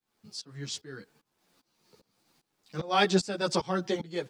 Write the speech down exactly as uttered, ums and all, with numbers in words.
of your spirit. And Elijah said that's a hard thing to give.